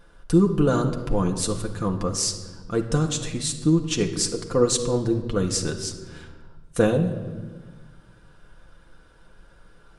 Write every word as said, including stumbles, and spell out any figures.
Two blunt points of a compass. I touched his two cheeks at corresponding places. Then